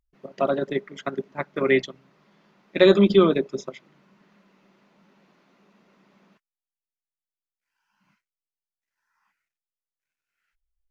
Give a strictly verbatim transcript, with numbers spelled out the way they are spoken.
তারা যাতে একটু শান্তিতে থাকতে পারে এই জন্য। এটাকে তুমি কিভাবে দেখতেছো আসলে?